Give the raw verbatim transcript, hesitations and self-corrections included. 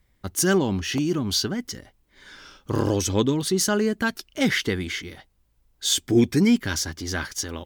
a celom šírom svete, rozhodol si sa lietať ešte vyššie. Sputnika sa ti zachcelo